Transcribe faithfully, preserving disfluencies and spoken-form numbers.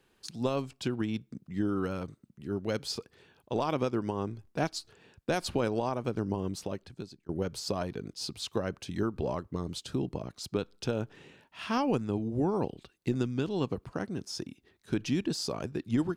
love to read your uh, your website. A lot of other mom, that's that's why a lot of other moms like to visit your website and subscribe to your blog, Mom's Toolbox. But uh, how in the world, in the middle of a pregnancy, could you decide that you were